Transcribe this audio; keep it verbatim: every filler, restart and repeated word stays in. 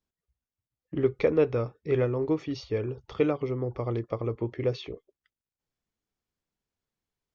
Le kannada est la langue officielle, très largement parlée par la population.